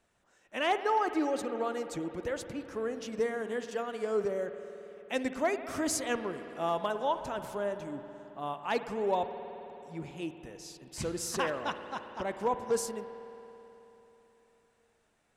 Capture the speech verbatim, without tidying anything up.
And I had no idea what I was going to run into, but there's Pete Caringi there, and there's Johnny O there, and the great Chris Emery, uh, my longtime friend who uh, I grew up, you hate this, and so does Sarah, but I grew up listening